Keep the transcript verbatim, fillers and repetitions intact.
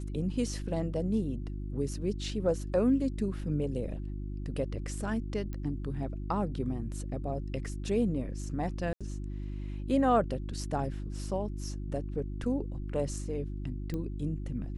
in his friend a need with which he was only too familiar, to get excited and to have arguments about extraneous matters in order to stifle thoughts that were too oppressive and too intimate.